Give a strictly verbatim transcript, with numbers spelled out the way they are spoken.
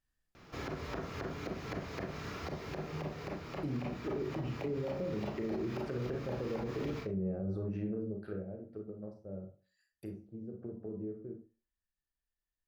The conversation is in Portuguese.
E, exatamente, eu justamente está pegando o que ele tem, né? As ogivas nucleares, toda a nossa pesquisa por poder foi